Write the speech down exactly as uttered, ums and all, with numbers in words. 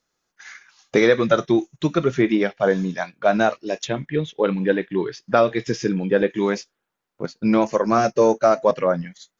Te quería preguntar tú, ¿tú qué preferirías para el Milan? ¿Ganar la Champions o el Mundial de Clubes? Dado que este es el Mundial de Clubes, pues nuevo formato cada cuatro años.